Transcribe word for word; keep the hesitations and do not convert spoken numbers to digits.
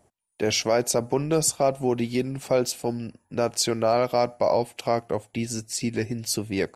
Der Schweizer Bundesrat wurde jedenfalls vom Nationalrat beauftragt, auf diese Ziele hinzuwirken.